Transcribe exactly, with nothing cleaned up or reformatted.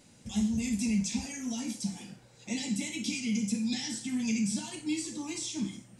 I've lived an entire lifetime, and I dedicated it to mastering an exotic musical instrument.